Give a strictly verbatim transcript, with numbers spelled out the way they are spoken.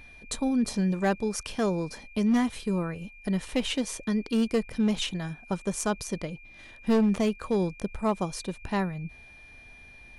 Taunton the rebels killed, in their fury, an officious and eager commissioner of the subsidy, whom they called the Provost of Perrin.